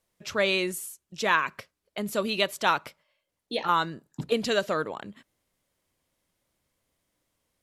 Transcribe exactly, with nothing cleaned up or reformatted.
betrays Jack, and so he gets stuck yeah. um, into the third one.